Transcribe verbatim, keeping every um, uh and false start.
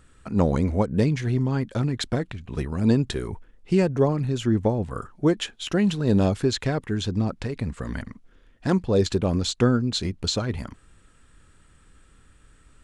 Knowing what danger he might unexpectedly run into, he had drawn his revolver, which, strangely enough, his captors had not taken from him, and placed it on the stern seat beside him.